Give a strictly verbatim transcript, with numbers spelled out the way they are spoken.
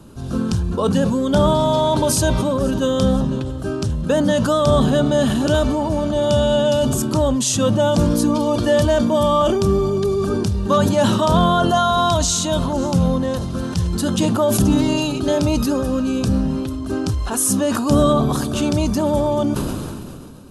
با دبونام و سپردم به نگاه مهربونت، گم شدم تو دل بارون با یه حال عاشقونه. تو که گفتی نمیدونی، پس بگو کی میدون.